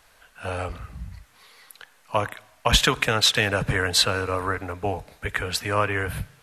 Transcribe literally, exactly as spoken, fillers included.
Um, I, I still can't stand up here and say that I've written a book, because the idea of